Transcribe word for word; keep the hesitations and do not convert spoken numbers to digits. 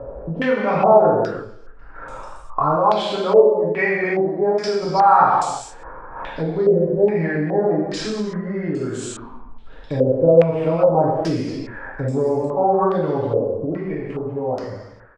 Give me a hug. I lost a note you gave me to get to the box, and we have been here nearly two years. And the fellow fell at my feet and rolled over and over, weeping for joy.